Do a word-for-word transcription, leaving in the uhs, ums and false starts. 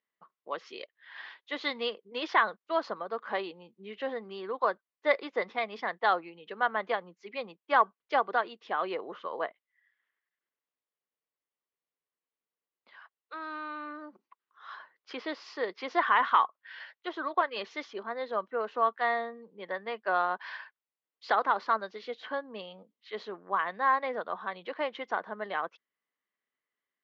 我写，就是你你想做什么都可以，你你就是你如果这一整天你想钓鱼，你就慢慢钓，你即便你钓钓不到一条也无所谓。嗯，其实是，其实还好。就是如果你是喜欢那种，比如说跟你的那个小岛上的这些村民就是玩啊那种的话，你就可以去找他们聊天。